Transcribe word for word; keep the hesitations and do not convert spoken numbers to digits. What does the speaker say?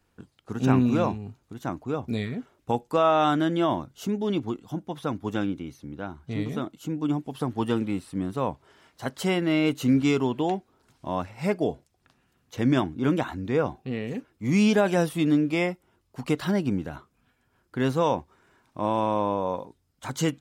그렇지 음. 않고요. 그렇지 않고요. 네. 법관은요 신분이 보, 헌법상 보장이 돼 있습니다. 신분상, 예. 신분이 헌법상 보장돼 있으면서 자체 내의 징계로도 어, 해고, 제명 이런 게 안 돼요. 예. 유일하게 할 수 있는 게 국회 탄핵입니다. 그래서 어, 자체